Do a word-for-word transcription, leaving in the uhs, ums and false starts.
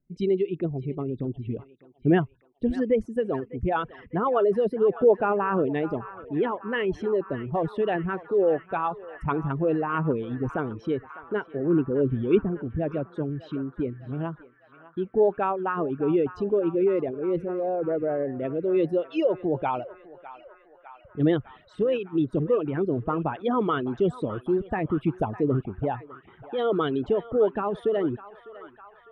今天就一根红 K 棒就冲出去了，有没有？就是类似这种股票啊，然后完了之后是不是过高拉回那一种？你要耐心的等候，虽然它过高，常常会拉回一个上影线。那我问你个问题，有一档股票叫中兴电，有没有？一过高拉回一个月，经过一个月、两个月、三个不不两个多月之后又过高了，有没有？所以你总共有两种方法，要么你就守株待兔去找这种股票，要么你就过高，虽然你